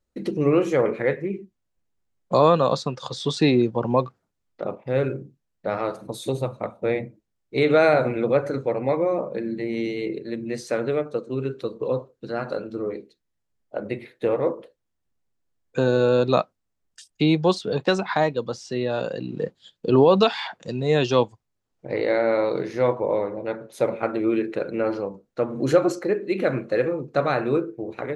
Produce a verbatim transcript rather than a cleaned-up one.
التكنولوجيا والحاجات دي. اه انا اصلا تخصصي برمجة. طب حلو، ده تخصصك حرفيا. ايه بقى من لغات البرمجة اللي اللي بنستخدمها في تطوير التطبيقات بتاعت اندرويد؟ اديك اختيارات. أه لا، في بص كذا حاجة، بس هي ال... الواضح ان هي جافا. هي جافا، اه يعني انا كنت سامع حد بيقول الك- انها جافا. طب وجافا سكريبت دي كان تقريبا تبع الويب وحاجات